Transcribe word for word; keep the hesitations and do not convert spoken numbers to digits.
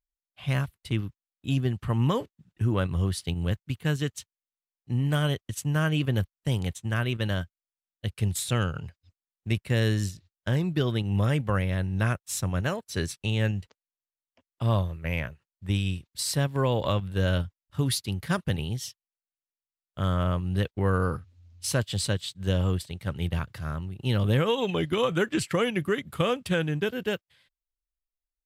have to even promote who I'm hosting with because it's not it's not even a thing. It's not even a a concern because I'm building my brand, not someone else's. And oh man, the several of the hosting companies um, that were such and such, the hosting company dot com, you know, they're, oh my God, they're just trying to create content and da da da.